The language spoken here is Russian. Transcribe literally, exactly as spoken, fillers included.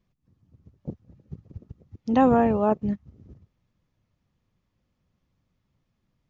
давай ладно